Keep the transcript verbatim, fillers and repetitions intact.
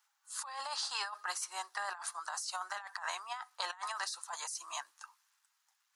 Fue elegido presidente de la fundación de la Academia el año de su fallecimiento.